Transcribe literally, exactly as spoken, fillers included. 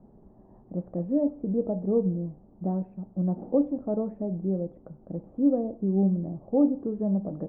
Расскажи о себе подробнее, Даша. У нас очень хорошая девочка, красивая и умная, ходит уже на подготовку.